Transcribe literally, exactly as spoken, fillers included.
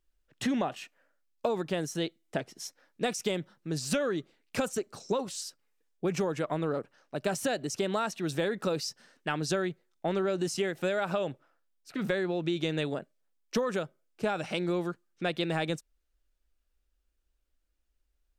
Too much over Kansas State, Texas. Next game, Missouri cuts it close with Georgia on the road. Like I said, this game last year was very close. Now Missouri on the road this year. If they're at home, it's going to very well be a game they win. Georgia could have a hangover from that game they had against